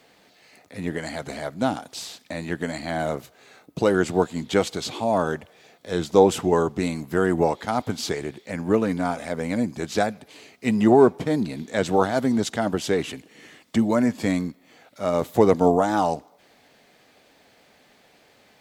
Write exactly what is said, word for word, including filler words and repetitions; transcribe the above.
and you're going to have the have-nots, and you're going to have players working just as hard as those who are being very well compensated and really not having anything. Does that, in your opinion, as we're having this conversation, do anything uh, for the morale